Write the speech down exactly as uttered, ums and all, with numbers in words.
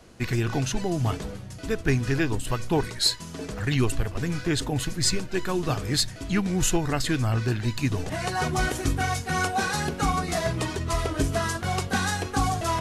y el consumo humano depende de dos factores: ríos permanentes con suficientes caudales y un uso racional del líquido. El agua se está acabando.